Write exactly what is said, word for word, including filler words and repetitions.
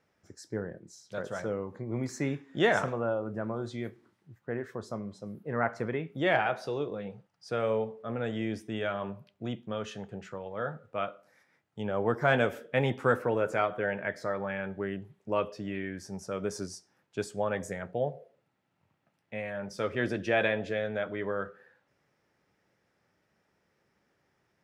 experience. That's right. right. So can, can we see yeah. some of the, the demos you have created for some some interactivity? Yeah, absolutely. So I'm going to use the um, Leap Motion controller, but you know, we're kind of any peripheral that's out there in X R land we love to use, and so this is just one example. And so here's a jet engine that we were